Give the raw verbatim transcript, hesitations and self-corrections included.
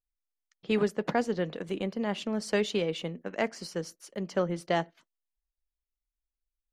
He was the president of the International Association of Exorcists until his death.